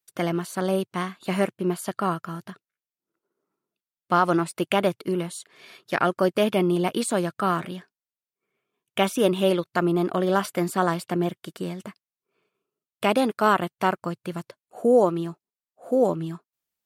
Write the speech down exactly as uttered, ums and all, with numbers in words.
paistelemassa leipää ja hörppimässä kaakaota. Paavo nosti kädet ylös ja alkoi tehdä niillä isoja kaaria. Käsien heiluttaminen oli lasten salaista merkkikieltä. Käden kaaret tarkoittivat huomio, huomio.